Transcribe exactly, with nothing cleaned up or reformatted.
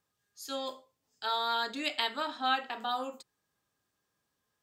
So, uh, do you ever heard about